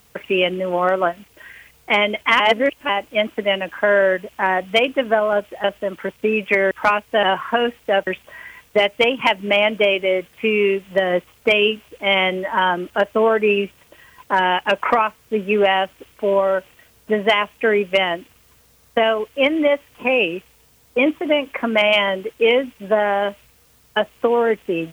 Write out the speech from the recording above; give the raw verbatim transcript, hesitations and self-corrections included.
in New Orleans. And after that incident occurred, uh, they developed a some procedure across a host of that they have mandated to the states and um, authorities uh, across the U S for disaster events. So in this case, Incident Command is the authority